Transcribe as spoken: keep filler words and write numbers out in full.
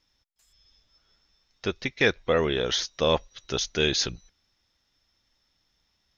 The ticket barriers stop the station.